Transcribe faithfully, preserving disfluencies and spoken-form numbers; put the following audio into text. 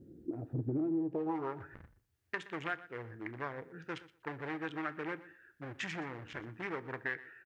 Afortunadamente, estos actos, estos conferencias van a tener muchísimo sentido, porque